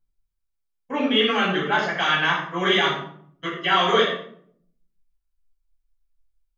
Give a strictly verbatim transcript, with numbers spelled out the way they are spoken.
พรุ่งนี้มันหยุดราชการนะรู้หรือยังหยุดยาวด้วย